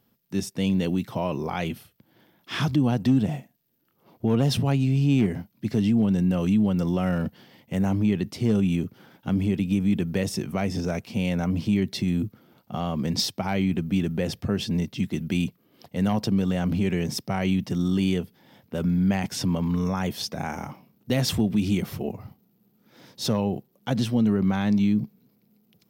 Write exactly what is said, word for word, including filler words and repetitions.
this thing that we call life. How do I do that? Well, that's why you're here, because you want to know, you want to learn. And I'm here to tell you, I'm here to give you the best advice as I can. I'm here to um, inspire you to be the best person that you could be. And ultimately, I'm here to inspire you to live the maximum lifestyle. That's what we're here for. So I just want to remind you,